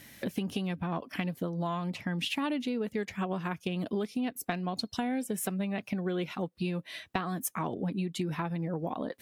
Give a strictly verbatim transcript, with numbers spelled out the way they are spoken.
Thinking about kind of the long-term strategy with your travel hacking, looking at spend multipliers is something that can really help you balance out what you do have in your wallet.